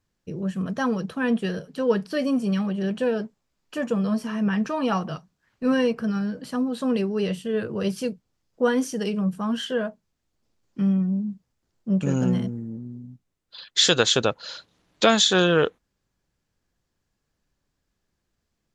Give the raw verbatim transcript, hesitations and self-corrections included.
为什么？但我突然觉得，就我最近几年，我觉得这这种东西还蛮重要的，因为可能相互送礼物也是维系关系的一种方式。嗯，你觉得呢？嗯，是的，是的，但是